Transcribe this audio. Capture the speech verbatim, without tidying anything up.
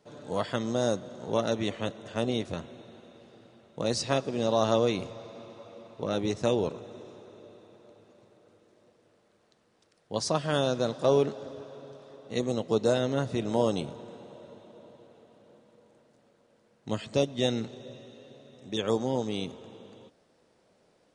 وحماد وأبي حنيفة وإسحاق بن راهويه وأبي ثور. وصح هذا القول ابن قدامة في المغني محتجا بعموم